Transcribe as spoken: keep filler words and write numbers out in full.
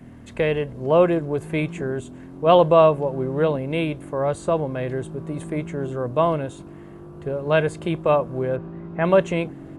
sophisticated, loaded with features, well above what we really need for us sublimators, but these features are a bonus to let us keep up with how much ink